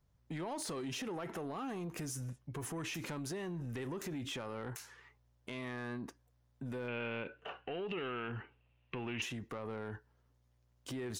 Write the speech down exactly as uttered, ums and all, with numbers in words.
You also, you should have liked the line, because before she comes in, they look at each other, and the older Belushi brother gives